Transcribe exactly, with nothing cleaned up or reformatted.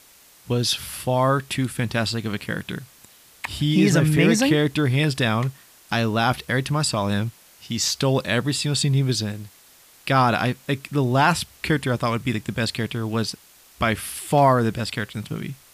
was far too fantastic of a character. He He's is my amazing. favorite character, hands down. I laughed every time I saw him. He stole every single scene he was in. God, I like the last character I thought would be like the best character was by far the best character in this movie.